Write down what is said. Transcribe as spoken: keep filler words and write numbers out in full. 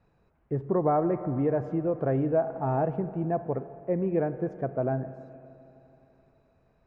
Es probable que hubiera sido traída a Argentina por emigrantes catalanes.